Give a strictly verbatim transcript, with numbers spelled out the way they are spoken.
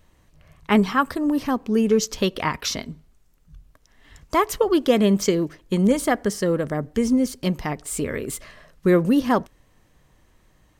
And how can we help leaders take action? That's what we get into in this episode of our Business Impact Series, where we help